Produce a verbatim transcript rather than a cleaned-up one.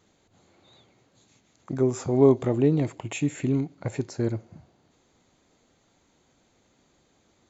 голосовое управление включи фильм офицеры